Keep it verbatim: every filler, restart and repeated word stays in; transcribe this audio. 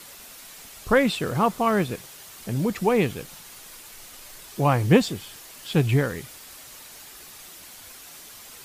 Pray, sir, how far is it, and which way is it? Why, missus, said Jerry,